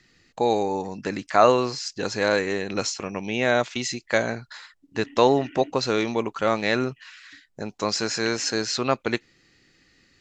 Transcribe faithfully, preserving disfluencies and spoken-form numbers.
poco delicados, ya sea de la astronomía, física, de todo un poco se ve involucrado en él. Entonces es, es una película